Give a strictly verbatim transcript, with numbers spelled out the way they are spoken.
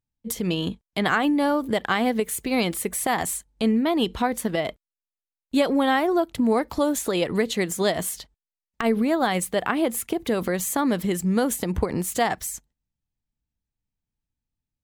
to me, and I know that I have experienced success in many parts of it. Yet when I looked more closely at Richard's list, I realized that I had skipped over some of his most important steps.